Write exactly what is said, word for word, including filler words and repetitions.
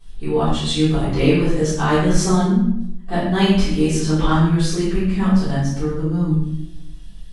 He watches you by day with his eye the sun, at night he gazes upon your sleeping countenance through the moon.